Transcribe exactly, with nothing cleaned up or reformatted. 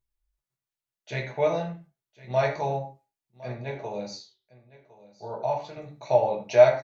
Jaqueline, Michael, and Nicholas were often called Jack